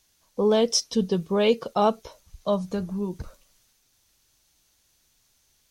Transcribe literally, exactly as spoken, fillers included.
led to the break up of the group.